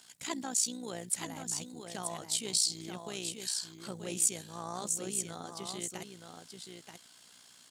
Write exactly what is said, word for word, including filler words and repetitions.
看到新闻才来买股票哦，确实会很危险哦。所以呢，就是大。